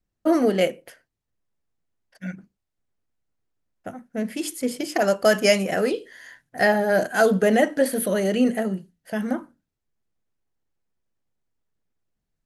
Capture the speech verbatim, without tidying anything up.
هم ولاد. مفيش تشيش علاقات يعني قوي. آه، او بنات بس صغيرين قوي، فاهمة؟